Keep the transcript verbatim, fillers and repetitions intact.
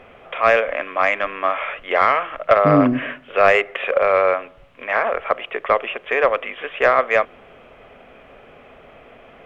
Teil in meinem Jahr. Äh, mhm. Seit, äh, ja, das habe ich dir, glaube ich, erzählt, aber dieses Jahr, wir